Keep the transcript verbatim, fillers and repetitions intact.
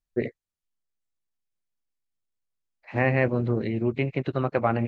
হ্যাঁ হ্যাঁ বন্ধু, এই রুটিন কিন্তু তোমাকে বানিয়ে